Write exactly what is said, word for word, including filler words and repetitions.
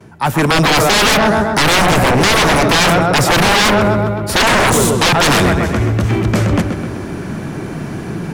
Afirmando la sala, harán desde el modo de votar hacia arriba, saludos al aire.